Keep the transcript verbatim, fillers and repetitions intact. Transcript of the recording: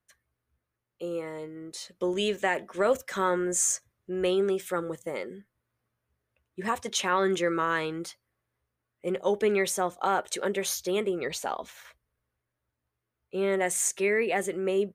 and believe that growth comes mainly from within. You have to challenge your mind and open yourself up to understanding yourself. And as scary as it may